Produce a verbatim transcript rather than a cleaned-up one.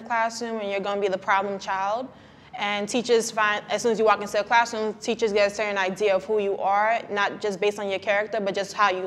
classroom and you're going to be the problem child. And teachers find, as soon as you walk into a classroom, teachers get a certain idea of who you are, not just based on your character, but just how you